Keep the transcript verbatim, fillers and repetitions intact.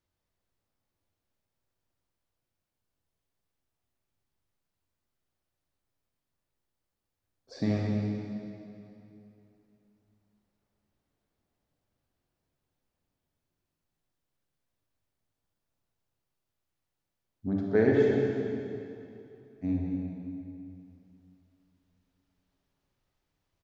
Sim. Muito peixe? Sim.